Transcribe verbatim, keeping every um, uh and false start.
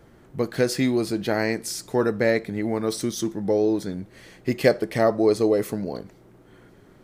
because he was a Giants quarterback and he won those two Super Bowls and he kept the Cowboys away from one.